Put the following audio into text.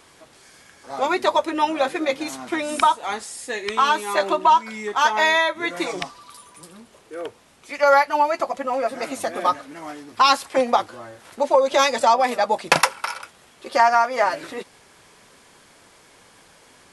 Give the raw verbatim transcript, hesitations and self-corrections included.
When we take up in on, we have to make it spring back, and settle back, and everything. Yo. You know, right now, when we take up in on, we have to make it settle back, and spring back. Before we can get our one in the bucket. You can't have it.